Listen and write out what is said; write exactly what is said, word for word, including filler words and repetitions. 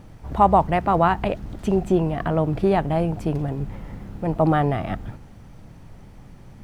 พอบอกได้ป่ะว่าไอ้จริงๆอ่ะอารมณ์ที่อยากได้จริงๆมันมันประมาณไหนอ่ะ